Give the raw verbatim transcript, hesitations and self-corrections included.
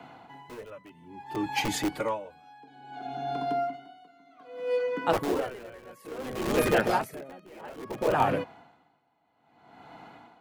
Nel labirinto ci si trova. A cura della redazione di musica classica di Radio Popolare.